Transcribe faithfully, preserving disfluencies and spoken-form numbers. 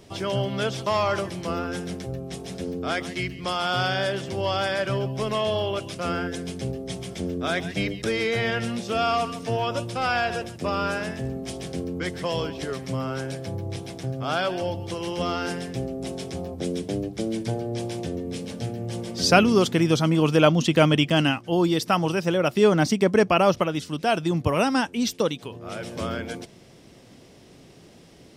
On this heart of mine, I keep my eyes wide open all the time. I keep the ends out for the tie that binds. Because you're mine, I walk the line. Saludos queridos amigos de la música americana, hoy estamos de celebración, así que preparaos para disfrutar de un programa histórico.